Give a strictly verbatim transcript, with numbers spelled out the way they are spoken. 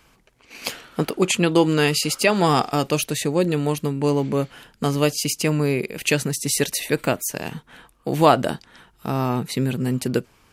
Это очень удобная система, то, что сегодня можно было бы назвать системой, в частности, сертификация ВАДА, Всемирный антидопинговый